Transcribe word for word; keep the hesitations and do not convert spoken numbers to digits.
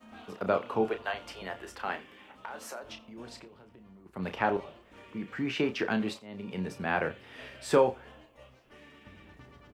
about COVID nineteen at this time. As such, your skill has been removed from the catalog. We appreciate your understanding in this matter. So